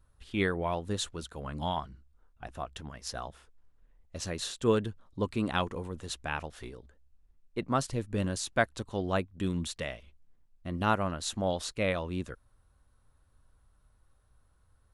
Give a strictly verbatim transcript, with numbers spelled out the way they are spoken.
Here, while this was going on, I thought to myself, as I stood looking out over this battlefield. It must have been a spectacle like doomsday, and not on a small scale either.